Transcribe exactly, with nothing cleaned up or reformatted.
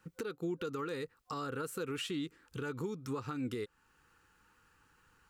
ಚಿತ್ರಕೂಟದೊಳೆ ಆ ರಸ ಋಷಿ ರಘೂದ್ವಹಂಗೆ